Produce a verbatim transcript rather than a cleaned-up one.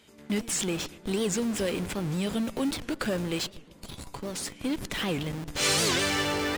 Nützlich, Lesung soll informieren und bekömmlich. Kochkurs hilft heilen.